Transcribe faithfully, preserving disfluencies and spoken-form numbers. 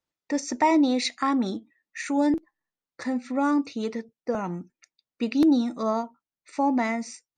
The Spanish army soon confronted them, beginning a four-month